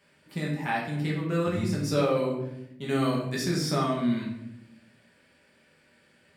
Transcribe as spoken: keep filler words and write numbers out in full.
hacking capabilities, and so, you know, this is some